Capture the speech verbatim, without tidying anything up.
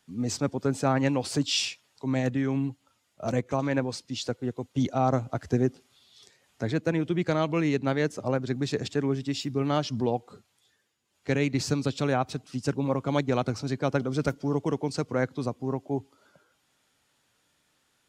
my jsme potenciálně nosič jako médium reklamy nebo spíš takový jako P R aktivit. Takže ten YouTube kanál byl jedna věc, ale řekl bych, že ještě důležitější byl náš blog, který, když jsem začal já před více dvěma rokama dělat, tak jsem říkal, tak dobře, tak půl roku do konce projektu, za půl roku